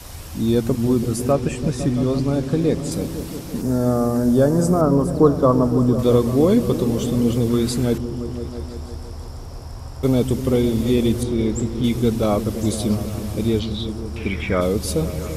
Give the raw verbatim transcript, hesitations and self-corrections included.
И это будет достаточно серьезная коллекция. Я не знаю, насколько она будет дорогой, потому что нужно выяснять по интернету, проверить, какие года, допустим, реже встречаются.